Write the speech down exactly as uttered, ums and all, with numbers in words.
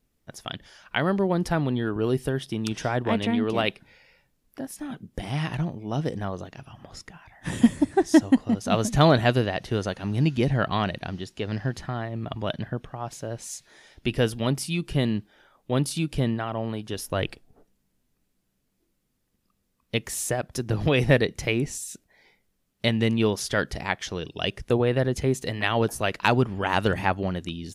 That's fine. I remember one time when you were really thirsty and you tried one and you were it. like, that's not bad. I don't love it. And I was like, I've almost got her. So close. I was telling Heather that too. I was like, I'm going to get her on it. I'm just giving her time. I'm letting her process. Because once you can, once you can not only just like accept the way that it tastes, and then you'll start to actually like the way that it tastes. And now it's like, I would rather have one of these